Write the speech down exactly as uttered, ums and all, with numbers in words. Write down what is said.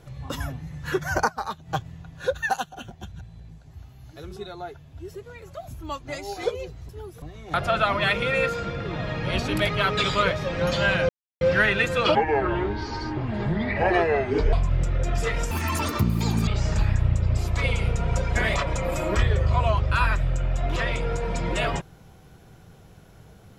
Hey, let me see that light. You cigarettes? Don't smoke that oh, shit. I told y'all when y'all hear this, it should make y'all think of us. You know what I'm saying? Great, listen to it. Hold on, I can't never.